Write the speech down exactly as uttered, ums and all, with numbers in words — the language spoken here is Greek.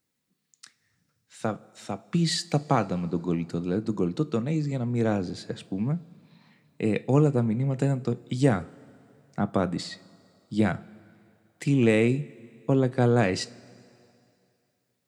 θα, θα πεις τα πάντα με τον κολλητό. Δηλαδή τον κολλητό τον έχεις για να μοιράζεσαι, ας πούμε. Ε, όλα τα μηνύματα είναι το «Γεια». Απάντηση. «Γεια». Τι λέει? Όλα καλά, εσύ.